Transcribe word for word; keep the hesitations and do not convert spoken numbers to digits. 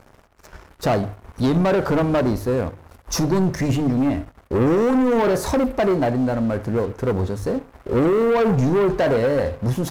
자, 옛말에 그런 말이 있어요. 죽은 귀신 중에 오, 유월에 서리빨이 나린다는 말 들어, 들어보셨어요? 오월, 유월 달에 무슨